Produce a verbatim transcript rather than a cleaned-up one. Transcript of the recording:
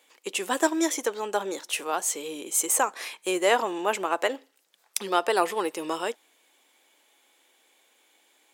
Et tu vas dormir si t'as besoin de dormir, tu vois, c'est, c'est ça. Et d'ailleurs, moi je me rappelle, je me rappelle un jour on était au Maroc,